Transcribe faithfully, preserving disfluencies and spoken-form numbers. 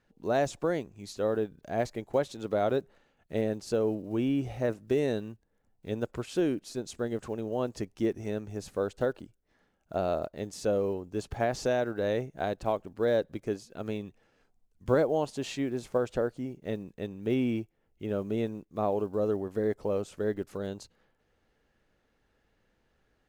last spring. He started asking questions about it. And so we have been in the pursuit since spring of twenty-one to get him his first turkey. Uh, and so this past Saturday, I talked to Brett because, I mean, Brett wants to shoot his first turkey, and, and me, you know, me and my older brother, we're very close, very good friends.